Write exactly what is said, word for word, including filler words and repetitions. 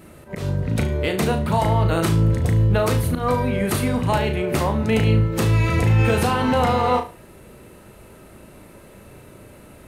In the corner, no, it's no use you hiding from me, 'cause I know